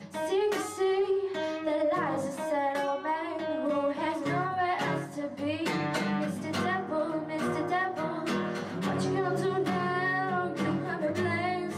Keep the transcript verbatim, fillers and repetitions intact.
So you can see the lies of settlement, who has nowhere else to be. Mister Devil, Mister Devil, what you gonna do now?